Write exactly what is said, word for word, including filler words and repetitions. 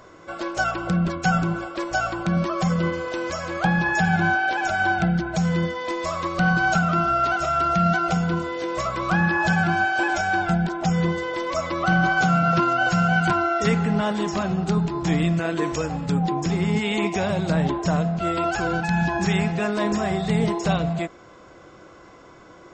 एक नाले बन्दुक दुई नाले बन्दुक मृगलाई ताकेको मृगलाई मैले ताके